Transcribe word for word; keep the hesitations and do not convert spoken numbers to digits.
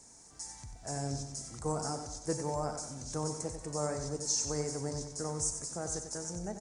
Um, go out the door, don't have to worry which way the wind blows, because it doesn't matter.